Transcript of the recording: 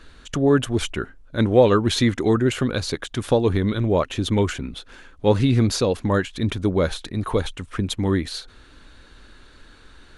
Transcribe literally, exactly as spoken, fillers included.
towards Worcester, and Waller received orders from Essex to follow him and watch his motions, while he himself marched into the west in quest of Prince Maurice.